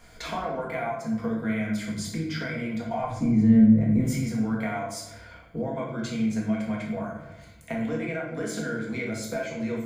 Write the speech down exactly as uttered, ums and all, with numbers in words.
ton of workouts and programs from speed training to off-season and in-season workouts, warm-up routines, and much, much more. And Living It Up listeners, we have a special deal